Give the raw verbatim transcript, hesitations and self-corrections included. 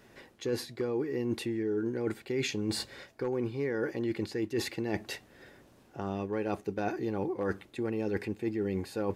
just go into your notifications, go in here, and you can say disconnect uh, right off the bat, you know, or do any other configuring. So